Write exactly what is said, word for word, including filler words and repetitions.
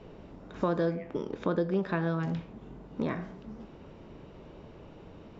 for the for the green colour one ya